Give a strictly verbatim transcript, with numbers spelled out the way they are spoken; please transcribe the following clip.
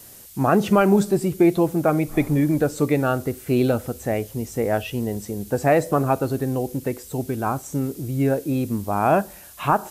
Manchmal musste sich Beethoven damit begnügen, dass sogenannte Fehlerverzeichnisse erschienen sind. Das heißt, man hat also den Notentext so belassen, wie er eben war, hat